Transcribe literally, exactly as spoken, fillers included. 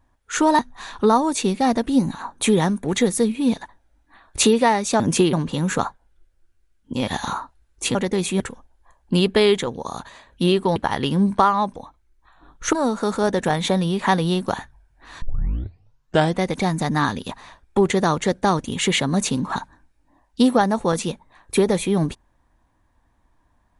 说来，老乞丐的病啊，居然不治自愈了。乞丐向季永平说：“你啊，瞧着对虚主，你背着我，一共一百零八步。”说呵呵的转身离开了医馆，呆呆的站在那里，不知道这到底是什么情况。医馆的伙计觉得徐永平